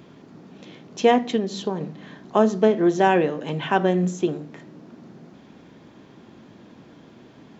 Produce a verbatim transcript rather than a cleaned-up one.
Chia Choo Suan, Osbert Rozario and Harbans Singh.